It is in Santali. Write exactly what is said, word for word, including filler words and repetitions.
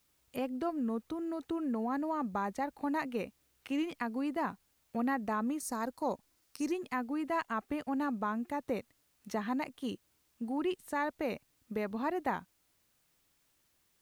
ᱮᱠᱫᱚᱢ ᱱᱚᱛᱩᱱ ᱱᱚᱛᱩᱱ ᱱᱚᱣᱟ ᱱᱚᱣᱟ ᱵᱟᱡᱟᱨ ᱠᱷᱚᱱᱟᱜ ᱜᱮ ᱠᱤᱨᱤᱧ ᱟᱹᱜᱩᱭᱫᱟ ᱚᱱᱟ ᱫᱟᱢᱤ ᱥᱟᱨ ᱠᱚ ᱠᱤᱨᱤᱧ ᱟᱹᱜᱩᱭᱫᱟ ᱟᱯᱮ ᱚᱱᱟ ᱵᱟᱝ ᱠᱟᱛᱮᱫ ᱡᱟᱦᱟᱱᱟᱜ ᱠᱤ ᱜᱩᱨᱤᱡ ᱥᱟᱨ ᱯᱮ ᱵᱮᱵᱚᱦᱟᱨ ᱮᱫᱟ ?